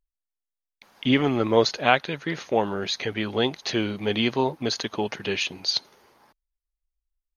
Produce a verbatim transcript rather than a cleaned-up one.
Even the most active reformers can be linked to medieval mystical traditions.